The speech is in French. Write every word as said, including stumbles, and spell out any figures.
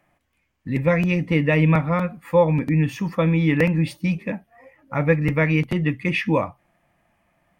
Les variétés d'aymara forment une sous-famille linguistique avec les variétés de quechua.